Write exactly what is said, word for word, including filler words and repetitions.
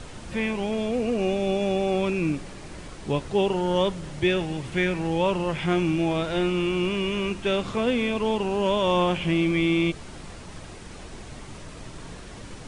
وقل رب اغفر وارحم وأنت خير الراحمين.